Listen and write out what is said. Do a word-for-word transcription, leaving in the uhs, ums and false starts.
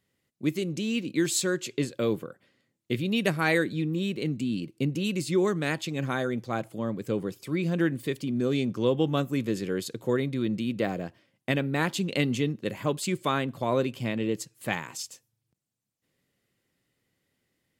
With Indeed, your search is over. If you need to hire, you need Indeed. Indeed is your matching and hiring platform with over three hundred fifty million global monthly visitors, according to Indeed data, and a matching engine that helps you find quality candidates fast.